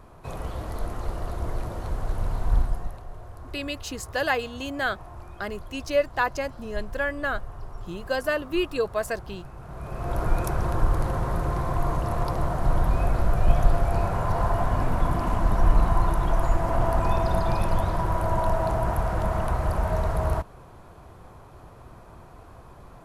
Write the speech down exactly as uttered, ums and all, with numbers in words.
टीमीक शिस्त लायिल्ली ना आनी तिचेर ताचें नियंत्रण ना ही गजाल वीट येवपासारकी.